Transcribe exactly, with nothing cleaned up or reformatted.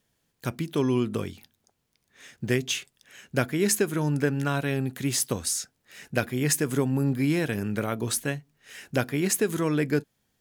Capitolul doi. Deci, dacă este vreo îndemnare în Hristos, dacă este vreo mângâiere în dragoste, dacă este vreo legătură